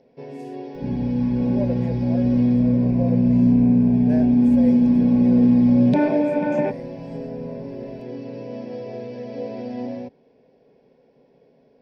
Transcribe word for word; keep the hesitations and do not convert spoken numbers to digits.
We want to be a part of it. We want to be that faith community, life for change.